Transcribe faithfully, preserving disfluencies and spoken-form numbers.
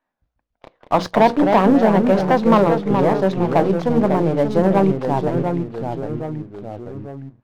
Els crepitants en aquestes malalties es localitzen de manera generalitzada.